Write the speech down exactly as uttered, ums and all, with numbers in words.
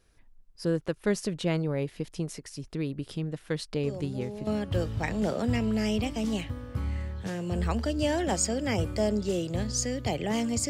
so that the first of January fifteen sixty-three became the first day of the year. Được khoảng nửa năm nay đó cả nhà. À, mình không có nhớ là xứ này tên gì nữa, xứ Đài Loan hay xứ